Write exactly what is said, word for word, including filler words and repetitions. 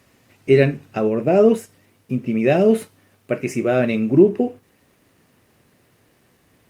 Eran abordados, intimidados, participaban en grupo